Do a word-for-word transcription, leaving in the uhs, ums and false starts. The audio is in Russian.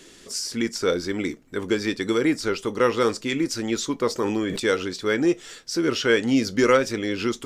с лица земли. В газете говорится, что гражданские лица несут основную тяжесть войны, совершая неизбирательные жестокие